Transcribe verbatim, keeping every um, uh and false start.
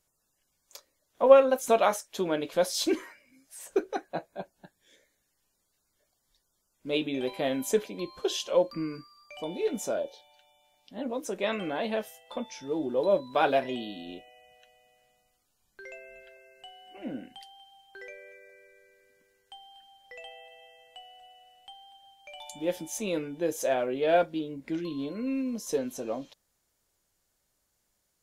Oh well, let's not ask too many questions. Maybe they can simply be pushed open from the inside. And once again, I have control over Valerie. Hmm. We haven't seen this area being green since a long time.